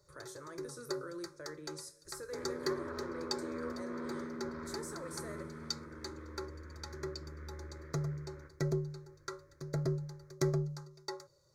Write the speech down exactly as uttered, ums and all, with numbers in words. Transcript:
depression. Like, this is the early thirties, so they're, they're going to have to make do. And Jess always said,